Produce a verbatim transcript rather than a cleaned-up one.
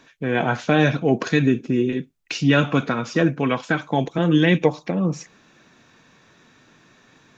euh, à faire auprès de tes clients potentiels pour leur faire comprendre l'importance